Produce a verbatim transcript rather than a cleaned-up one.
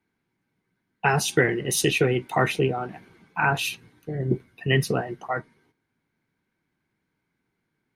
Ashburn is situated partially on Ashburn Peninsula and part